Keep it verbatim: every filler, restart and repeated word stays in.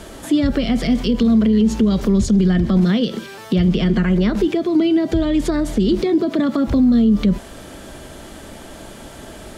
Sia P S S I telah merilis dua puluh sembilan pemain, yang diantaranya tiga pemain naturalisasi dan beberapa pemain debutan.